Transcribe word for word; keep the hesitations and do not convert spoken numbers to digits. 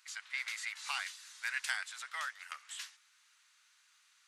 a P V C pipe, then attaches a garden hose.